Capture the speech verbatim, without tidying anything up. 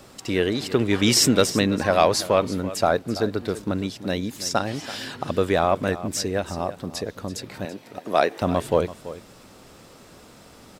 Die Richtung. Wir wissen, dass wir in herausfordernden Zeiten sind, da dürfen wir nicht naiv sein, aber wir arbeiten sehr hart und sehr konsequent weiter am Erfolg.